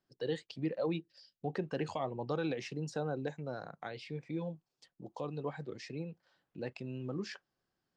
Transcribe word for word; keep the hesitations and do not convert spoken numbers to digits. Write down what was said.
تاريخ كبير قوي. ممكن تاريخه على مدار العشرين سنة اللي احنا عايشين فيهم والقرن الواحد وعشرين، لكن ملوش